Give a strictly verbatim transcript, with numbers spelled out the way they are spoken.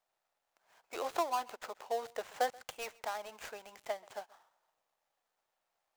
We also want to propose the first cave dining training center.